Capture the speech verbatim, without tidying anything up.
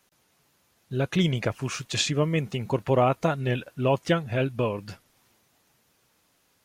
La clinica fu successivamente incorporata nel Lothian Health Board.